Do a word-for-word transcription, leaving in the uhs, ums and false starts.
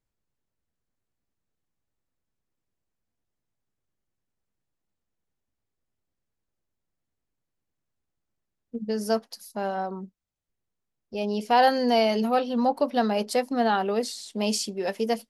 بالظبط. ف يعني فعلا اللي هو الموقف لما يتشاف من على الوش ماشي بيبقى فيه